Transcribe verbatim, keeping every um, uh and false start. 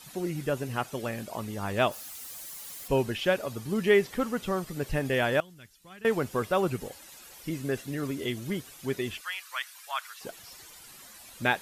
Hopefully he doesn't have to land on the I L. Bo Bichette of the Blue Jays could return from the ten-day I L next Friday when first eligible. He's missed nearly a week with a strained right quadriceps. Matt